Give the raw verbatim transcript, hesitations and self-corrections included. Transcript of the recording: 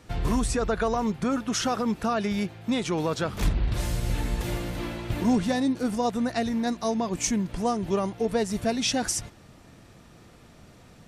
Rusiyada qalan dörd uşağın taliyi necə olacaq? Ruhiyyənin övladını əlindən almaq üçün plan quran o vəzifəli şəxs